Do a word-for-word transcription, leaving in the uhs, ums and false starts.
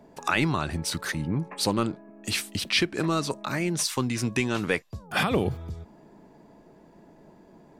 einmal hinzukriegen, sondern ich, ich chip immer so eins von diesen Dingern weg. Hallo.